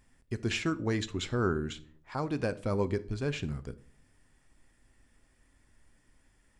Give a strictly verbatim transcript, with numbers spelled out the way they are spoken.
If the shirtwaist was hers, how did that fellow get possession of it?